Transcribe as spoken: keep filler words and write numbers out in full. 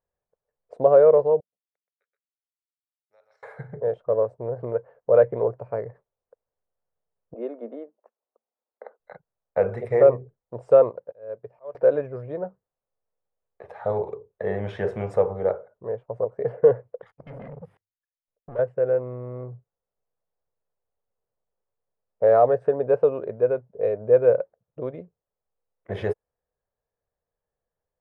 اسمها يارا طب؟ ماشي خلاص ولكن قُلت حاجة. جيل جديد. أدّيك استنى، هِنت. استنى آآ بتحاول تقلد جورجينا؟ بتحاول آآ مش ياسمين صبري لأ. ماشي حصل خير. مثلًا هي عملت فيلم الدادا الدادا الدادا دودي؟ مش ياس